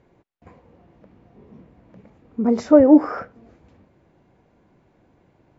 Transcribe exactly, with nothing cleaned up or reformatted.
большой ух